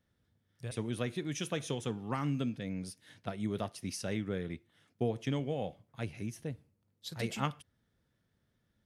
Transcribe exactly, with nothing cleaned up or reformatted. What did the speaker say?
Yeah. So it was like it was just like sort of random things that you would actually say, really. But you know what? I hated it. So did I you...